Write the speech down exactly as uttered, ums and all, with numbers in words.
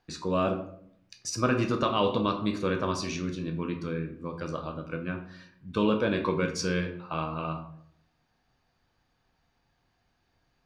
Skolár. Smrdí to tam automatmi, ktoré tam asi v živote neboli, to je veľká záhada pre mňa. Dolepené koberce a